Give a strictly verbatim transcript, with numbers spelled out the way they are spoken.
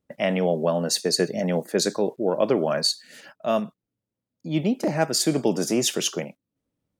annual wellness visit, annual physical or otherwise, um, you need to have a suitable disease for screening.